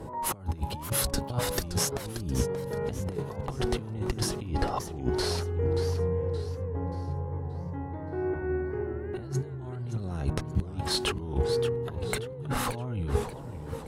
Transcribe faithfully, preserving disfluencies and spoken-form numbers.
for the gift of this day and the opportunities it holds. As the morning light breaks through, I come before you,